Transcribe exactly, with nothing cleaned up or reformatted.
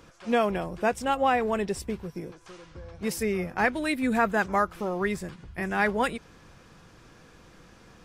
No, no, that's not why I wanted to speak with you. You see, I believe you have that mark for a reason, and I want you-